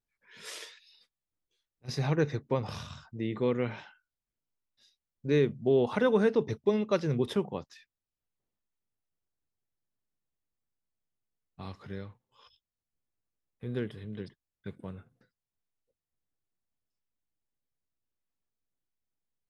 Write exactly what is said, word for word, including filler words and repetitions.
사실 하루에 백 번, 하, 근데 이거를, 근데 뭐 하려고 해도 백 번까지는 못 채울 것 같아요. 아, 그래요? 힘들죠, 힘들죠. 백 번은.